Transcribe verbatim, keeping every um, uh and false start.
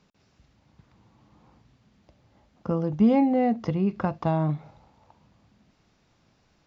колыбельная три кота